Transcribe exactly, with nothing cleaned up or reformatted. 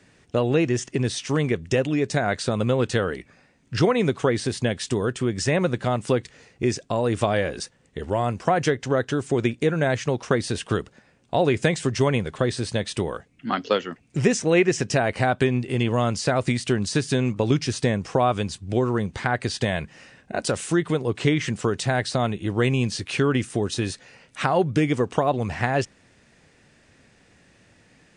the latest in a string of deadly attacks on the military. Joining the crisis next door to examine the conflict is Ali Fayez, Iran project director for the International Crisis Group. Ali, thanks for joining the Crisis Next Door. My pleasure. This latest attack happened in Iran's southeastern Sistan Baluchistan province bordering Pakistan. That's a frequent location for attacks on Iranian security forces. How big of a problem has